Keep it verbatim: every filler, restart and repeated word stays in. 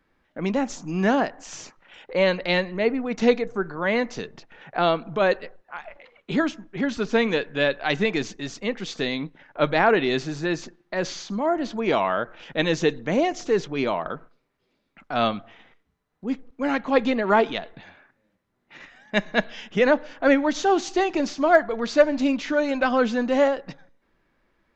I mean, that's nuts. And and maybe we take it for granted. Um, but I, here's here's the thing that, that I think is, is interesting about it is, is as, as smart as we are and as advanced as we are, um, we, we're not quite getting it right yet. You know, I mean, we're so stinking smart, but we're seventeen trillion dollars in debt.